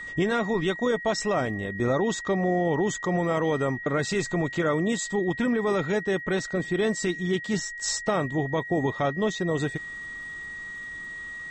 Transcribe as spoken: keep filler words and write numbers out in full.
І нагул, якое пасланне беларускаму, рускаму народам, расійскаму кіраўніцтву утрымлівала гэтая прэс-канферэнцыя і які стан двухбаковых адносінаў зафіксаваў?